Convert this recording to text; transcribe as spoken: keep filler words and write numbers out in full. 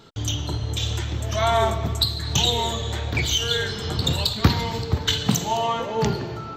Five, four, three, two, one.